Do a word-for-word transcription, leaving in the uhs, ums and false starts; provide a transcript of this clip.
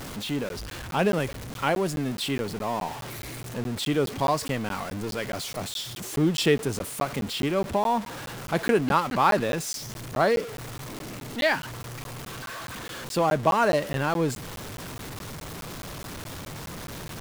Cheetos. I didn't like, I wasn't in Cheetos at all. And then Cheetos Paws came out, and there's like a, a food shaped as a fucking Cheeto paw. I could not buy this, right? Yeah. So I bought it, and I was,